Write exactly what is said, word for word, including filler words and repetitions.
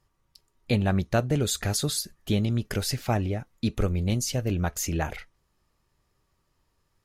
En la mitad de los casos tiene microcefalia y prominencia del maxilar.